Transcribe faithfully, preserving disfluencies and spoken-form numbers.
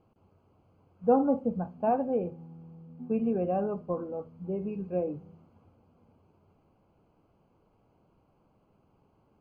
Dos meses más tarde, fue liberado por los Devil Rays.